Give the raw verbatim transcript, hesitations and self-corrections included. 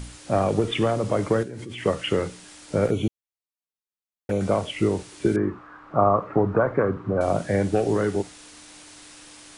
Uh, we're surrounded by great infrastructure uh, as an industrial city uh, for decades now, and what we're able to